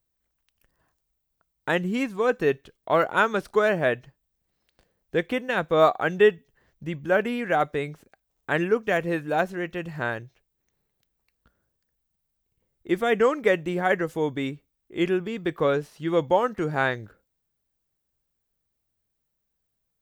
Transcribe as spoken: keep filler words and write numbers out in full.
And he's worth it, or I'm a squarehead." The kidnapper undid the bloody wrappings and looked at his lacerated hand. "If I don't get the hydrophoby, it'll be because you were born to hang."